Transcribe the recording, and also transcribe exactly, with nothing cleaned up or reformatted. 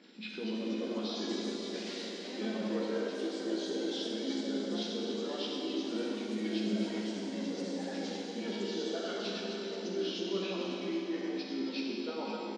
Nós vamos ter que construir um hospital